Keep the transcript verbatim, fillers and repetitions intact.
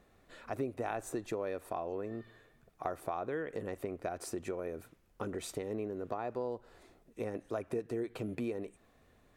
I think that's the joy of following our Father, and I think that's the joy of understanding in the Bible, and like that there can be an